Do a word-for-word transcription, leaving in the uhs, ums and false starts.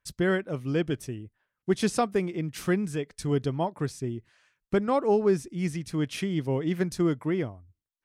spirit of liberty, which is something intrinsic to a democracy, but not always easy to achieve or even to agree on.